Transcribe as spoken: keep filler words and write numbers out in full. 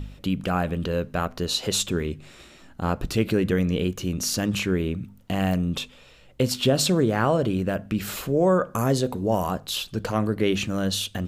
deep dive into Baptist history, uh, particularly during the eighteenth century. And it's just a reality that before Isaac Watts, the Congregationalists and